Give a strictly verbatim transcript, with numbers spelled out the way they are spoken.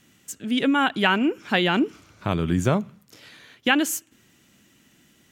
Wie immer Jan. Hi Jan. Hallo Lisa. Jan ist